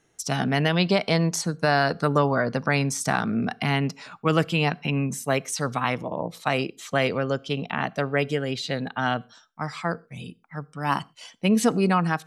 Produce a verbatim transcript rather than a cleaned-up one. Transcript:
stem. And then we get into the, the lower, the brainstem, and we're looking at things like survival, fight, flight. We're looking at the regulation of our heart rate, our breath, things that we don't have